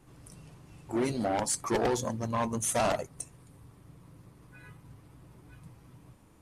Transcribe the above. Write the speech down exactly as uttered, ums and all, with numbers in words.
Green moss grows on the northern side.